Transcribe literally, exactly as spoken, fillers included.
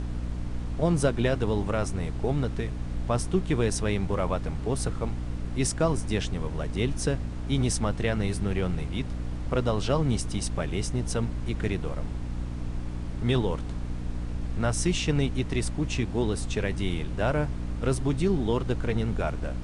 Он заглядывал в разные комнаты, постукивая своим буроватым посохом, искал здешнего владельца и, несмотря на изнуренный вид, продолжал нестись по лестницам и коридорам. «Милорд!» Насыщенный и трескучий голос чародея Эльдара разбудил лорда Кронингарда.